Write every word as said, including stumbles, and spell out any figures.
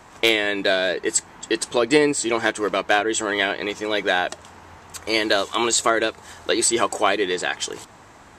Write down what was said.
and uh, it's it's plugged in, so you don't have to worry about batteries running out, anything like that. And uh, I'm gonna just fire it up, let you see how quiet it is actually.